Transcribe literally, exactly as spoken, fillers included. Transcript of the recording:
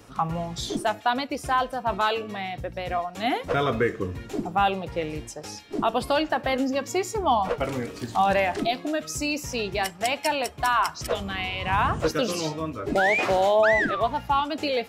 Χαμός. Σε αυτά με τη σάλτσα θα βάλουμε πεπερόνε. Κάλα μπέικον. Θα βάλουμε και λίτσες. Αποστόλη, τα παίρνεις για ψήσιμο? Τα παίρνω για ψήσιμο. Ωραία. Έχουμε ψήσει για δέκα λεπτά στον αέρα. εκατόν ογδόντα. Πω, πω. Εγώ θα φάω με τη λευκή